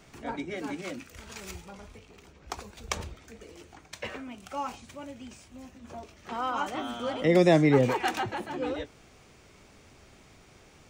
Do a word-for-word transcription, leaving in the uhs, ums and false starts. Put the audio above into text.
Yeah, dihin, dihin. Oh my gosh, it's one of these smoky boats. Oh, that's good. Ain't go there, Amelia.